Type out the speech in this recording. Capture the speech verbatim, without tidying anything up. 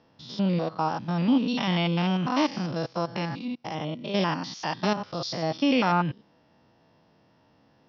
joka on mun ikäinen ja mun kahdeksantoista-vuotiaan tyttären elämässä jatkossa ja sillä on